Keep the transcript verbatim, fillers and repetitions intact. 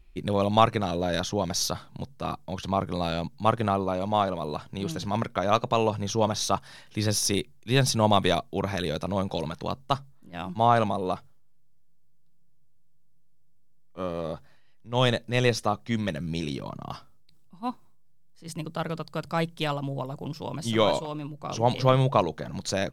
ne voi olla marginaalilla Suomessa, mutta onko se marginaalilla, marginaalilla jo maailmalla, niin just mm. esimerkiksi Amerikan jalkapallo, niin Suomessa lisenssi, lisenssin omaavia urheilijoita noin kolmetuhatta. Joo. Maailmalla öö, noin neljäsataakymmenen miljoonaa. Oho. Siis niin kuin tarkoitatko, että kaikkialla muualla kuin Suomessa Joo. vai Suomi mukaan lukien? Suomi mukaan lukien, mutta se